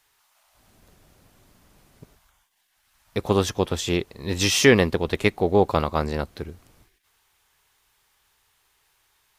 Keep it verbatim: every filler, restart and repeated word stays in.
え、今年今年。でじゅっしゅうねんってことで結構豪華な感じになってる。